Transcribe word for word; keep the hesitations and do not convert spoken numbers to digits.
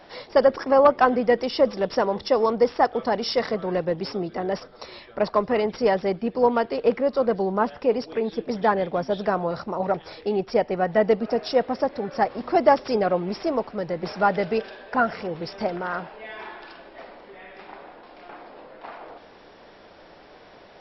სადაც ყველა კანდიდატი შეძლებს ამ მრჩევლამდე საკუთარი შეხედულებების მიტანას. პრესკონფერენციაზე დიპლომატი ეგრეთ წოდებულ მასტქერის პრინციპის დანერგვასაც გამოეხმაურა. ინიციატივა დადებითად შეაფასა, თუმცა იქვე დასძინა, რომ მისი მოქმედების ვადები განხილვის თემაა.